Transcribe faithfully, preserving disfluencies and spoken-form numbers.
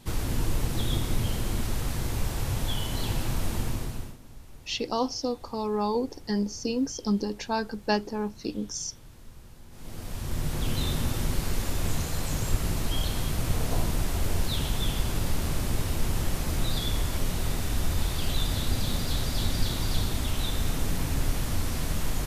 She also co-wrote and sings on the track "Better Things".